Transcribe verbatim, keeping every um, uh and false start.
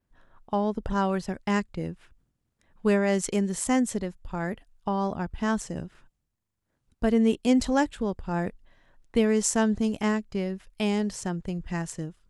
all the powers are active, whereas in the sensitive part, all are passive. But in the intellectual part, there is something active and something passive.